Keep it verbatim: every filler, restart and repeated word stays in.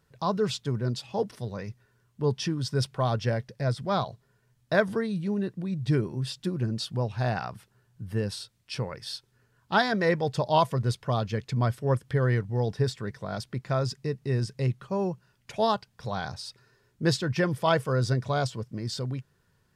Other students, hopefully, will choose this project as well. Every unit we do, students will have this choice. I am able to offer this project to my fourth period world history class because it is a co-taught class. Mister Jim Pfeiffer is in class with me, so we